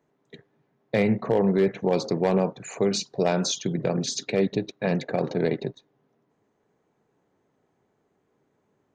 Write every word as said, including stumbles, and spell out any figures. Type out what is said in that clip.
Einkorn wheat was the one of the first plants to be domesticated and cultivated.